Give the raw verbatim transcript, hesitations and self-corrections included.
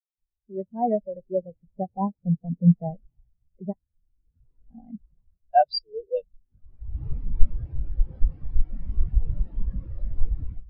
to retire sort of feels like to step back from something that is uh, absolutely.